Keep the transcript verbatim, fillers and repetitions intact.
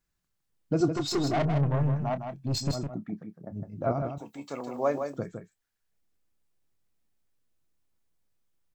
لازم تفصل الالعاب عن الموبايل، العاب بلاي ستيشن الكمبيوتر، يعني الالعاب الكمبيوتر والموبايل مختلفه.